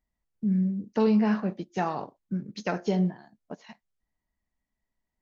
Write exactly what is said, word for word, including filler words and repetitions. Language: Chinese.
嗯，都应该会比较嗯比较艰难，我猜。